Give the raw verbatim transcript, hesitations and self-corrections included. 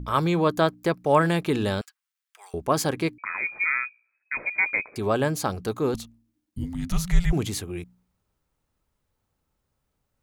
आमी वतात त्या पोरण्या किल्ल्यांत पळोवपासारकें कांयच ना अशें टॅक्सीवाल्यान सांगतकच उमेदच गेली म्हजी सगळी.